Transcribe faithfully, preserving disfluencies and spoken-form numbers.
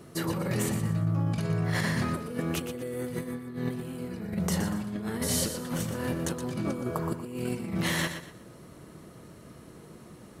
It's worth it. Looking in the mirror, tell myself I don't look weird.